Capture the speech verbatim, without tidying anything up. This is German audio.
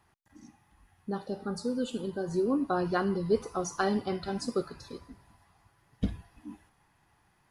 Nach der französischen Invasion war Jan de Witt aus allen Ämtern zurückgetreten.